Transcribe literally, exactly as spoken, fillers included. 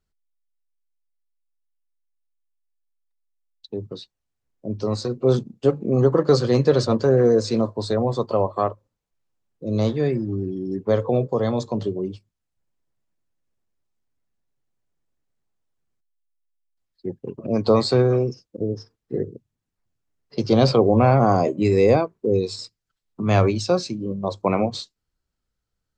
Sí, pues. Entonces, pues yo, yo creo que sería interesante si nos pusiéramos a trabajar en ello y ver cómo podríamos contribuir. Sí, pues. Entonces, este, si tienes alguna idea, pues me avisas y nos ponemos.